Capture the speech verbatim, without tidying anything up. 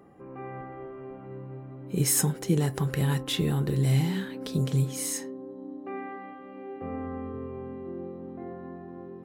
et sentez la température de l'air qui glisse.